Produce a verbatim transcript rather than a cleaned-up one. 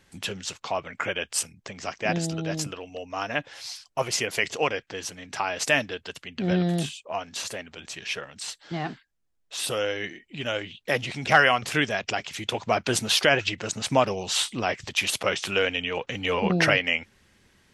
in terms of carbon credits and things like that. Mm. That's a little more minor. Obviously, it affects audit. There's an entire standard that's been developed mm. on sustainability assurance. Yeah. So, you know, and you can carry on through that. Like if you talk about business strategy, business models, like that you're supposed to learn in your in your mm. training.